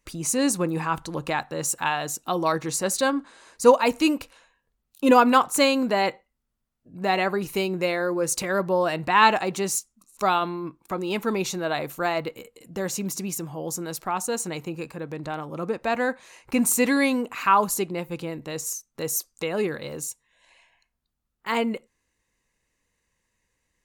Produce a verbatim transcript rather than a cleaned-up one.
pieces when you have to look at this as a larger system. So I think, you know, I'm not saying that that everything there was terrible and bad. I just, from from the information that I've read, there seems to be some holes in this process, and I think it could have been done a little bit better, considering how significant this this failure is. And